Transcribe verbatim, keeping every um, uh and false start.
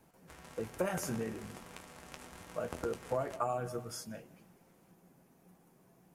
They fascinated me like the bright eyes of a snake.